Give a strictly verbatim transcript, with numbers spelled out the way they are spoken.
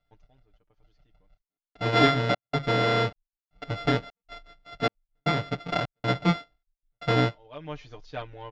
En trente, tu vas pas faire du ski quoi. En vrai, moi je suis sorti à moins